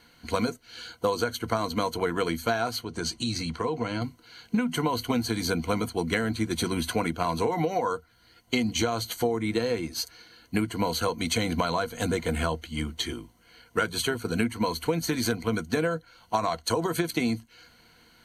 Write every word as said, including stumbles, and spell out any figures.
Plymouth, those extra pounds melt away really fast with this easy program. Nutrimost Twin Cities and Plymouth will guarantee that you lose twenty pounds or more in just forty days. Nutrimost helped me change my life, and they can help you too. Register for the Nutrimost Twin Cities and Plymouth dinner on October fifteenth.